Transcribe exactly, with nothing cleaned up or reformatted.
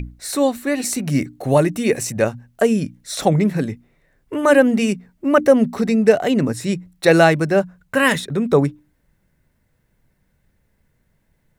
Software quality ꯑꯁꯤꯗ ꯑꯩ ꯁꯥꯎꯅꯤꯡꯍꯜꯂꯤ ꯃꯔꯝꯗꯤ ꯃꯇꯝ ꯈꯨꯗꯤꯡꯗ ꯑꯩꯅ ꯃꯁꯤ ꯆꯂꯥꯏꯕꯗ ꯀ꯭ꯔꯥꯁ ꯑꯗꯨꯝ ꯇꯧꯏ꯫